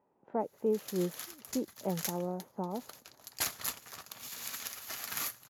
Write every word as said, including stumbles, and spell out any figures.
fried fish with sweet and sour sauce.